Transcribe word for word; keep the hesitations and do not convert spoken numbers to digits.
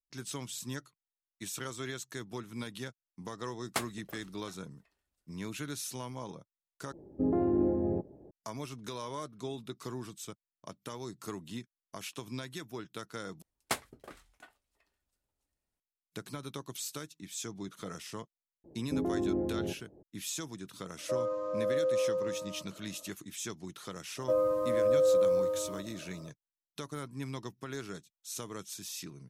лицом в снег, и сразу резкая боль в ноге, багровые круги перед глазами. Неужели сломала? Как? А может, голова от голода кружится, оттого и круги, а что в ноге боль такая? Так надо только встать, и все будет хорошо. И Нина пойдет дальше, и все будет хорошо. Наберет еще брусничных листьев, и все будет хорошо. И вернется домой к своей Жене. Только надо немного полежать, собраться с силами.